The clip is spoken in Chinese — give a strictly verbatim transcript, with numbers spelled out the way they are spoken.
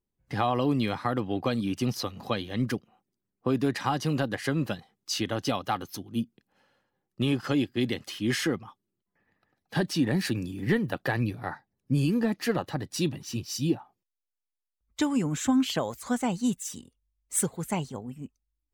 跳楼女孩的五官已经损坏严重，会对查清她的身份起到较大的阻力。你可以给点提示吗？她既然是你认的干女儿，你应该知道她的基本信息啊。周勇双手搓在一起，似乎在犹豫。